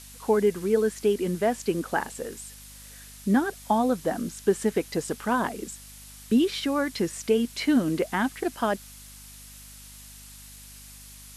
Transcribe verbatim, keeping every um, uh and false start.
recorded real estate investing classes. Not all of them specific to Surprise. Be sure to stay tuned after the podcast.